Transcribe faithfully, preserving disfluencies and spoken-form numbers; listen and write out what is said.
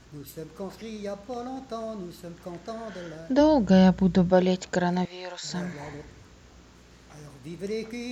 Nous sommes construits il y a pas longtemps, nous sommes contents de la... Долго я буду болеть коронавирусом.